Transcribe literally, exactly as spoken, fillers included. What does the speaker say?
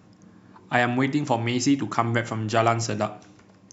I am waiting for Macie to come back from Jalan Sedap